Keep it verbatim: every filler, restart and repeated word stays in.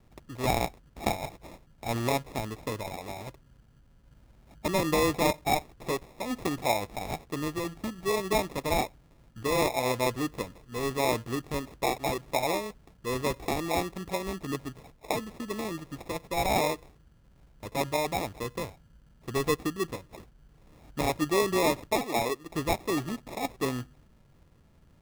Glass pass. I love trying to say that out loud. And then there's our Octet function call task, and as I keep going down, check it out. There are all of our blueprints. There's our blueprint spotlight follow. There's our timeline component, and if it's hard to see the names, if you stretch that out, that's our ball bounce right there. So there's our two blueprints. Now if we go into our spotlight, because that's where he's testing